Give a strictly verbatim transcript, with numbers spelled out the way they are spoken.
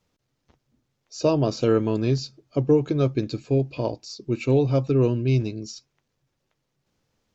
Sama ceremonies are broken up into four parts which all have their own meanings.